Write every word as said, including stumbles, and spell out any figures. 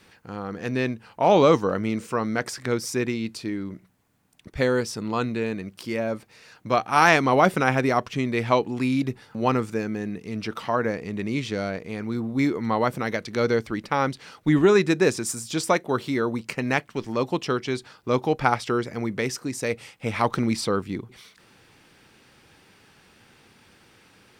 Um, and then all over, I mean, from Mexico City to Paris and London and Kiev. But I, my wife and I had the opportunity to help lead one of them in, in Jakarta, Indonesia. And we, we, my wife and I got to go there three times. We really did this. This is just like we're here. We connect with local churches, local pastors, and we basically say, hey, how can we serve you?